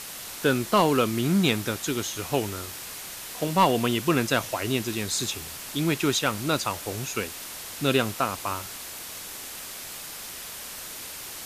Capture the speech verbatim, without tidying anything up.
等到了明年的这个时候呢，恐怕我们也不能再怀念这件事情，因为就像那场洪水，那辆大巴